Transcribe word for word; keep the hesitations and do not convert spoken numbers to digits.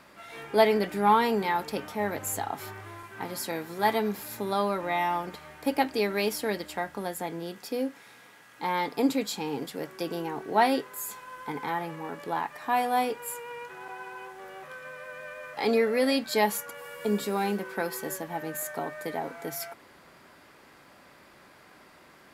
letting the drawing now take care of itself. I just sort of let him flow around, pick up the eraser or the charcoal as I need to, and interchange with digging out whites and adding more black highlights. And you're really just enjoying the process of having sculpted out this